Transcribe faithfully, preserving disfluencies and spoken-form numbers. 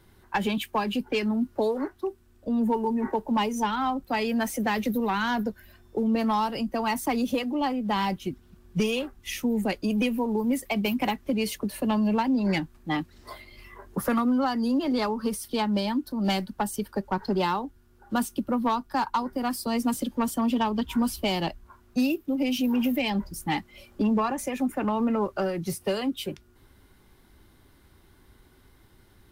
A gente pode ter num ponto um volume um pouco mais alto, aí na cidade do lado o menor. Então essa irregularidade de chuva e de volumes é bem característico do fenômeno Laninha, né? O fenômeno Laninha, ele é o resfriamento, né, do Pacífico Equatorial, mas que provoca alterações na circulação geral da atmosfera e no regime de ventos, né? E embora seja um fenômeno uh, distante,